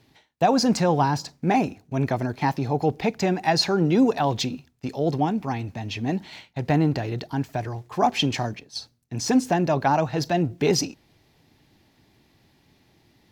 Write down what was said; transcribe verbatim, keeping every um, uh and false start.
That was until last May, when Governor Kathy Hochul picked him as her new L G. The old one, Brian Benjamin, had been indicted on federal corruption charges. And since then, Delgado has been busy.